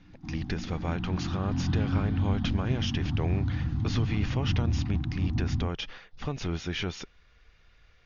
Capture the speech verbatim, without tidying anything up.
Mitglied des Verwaltungsrats der Reinhold-Maier-Stiftung sowie Vorstandsmitglied des Deutsch-Französisches